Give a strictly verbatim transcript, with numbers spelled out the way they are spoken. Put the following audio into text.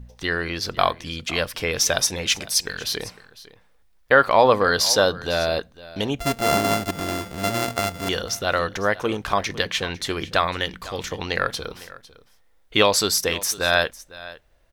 theories about the J F K assassination conspiracy. Eric Oliver has said that many people have ideas that are directly in contradiction to a dominant cultural narrative. He also states that